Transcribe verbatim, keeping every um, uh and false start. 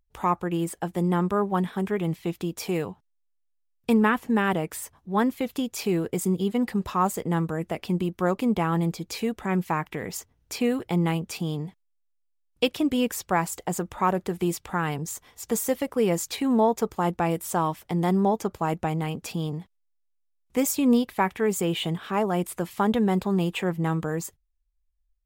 properties of the number one hundred fifty-two. In mathematics, one hundred fifty-two is an even composite number that can be broken down into two prime factors, two and nineteen. It can be expressed as a product of these primes, specifically as two multiplied by itself and then multiplied by nineteen. This unique factorization highlights the fundamental nature of numbers